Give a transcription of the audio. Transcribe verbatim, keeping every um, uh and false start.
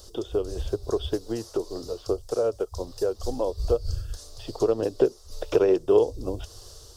Se avesse proseguito con la sua strada con Tiago Motta, sicuramente credo non